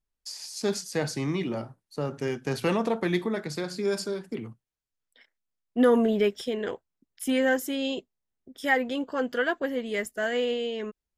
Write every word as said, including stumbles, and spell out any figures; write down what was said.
se, se asimila. O sea, ¿te, te suena otra película que sea así de ese estilo? No, mire que no. Si es así, que alguien controla, pues sería esta de